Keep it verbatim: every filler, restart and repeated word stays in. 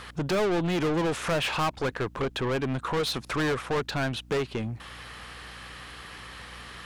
The dough will need a little fresh hop liquor put to it in the course of three or four times baking.